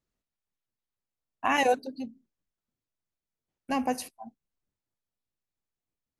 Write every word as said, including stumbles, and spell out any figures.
Ah, é outro que. Não, pode falar.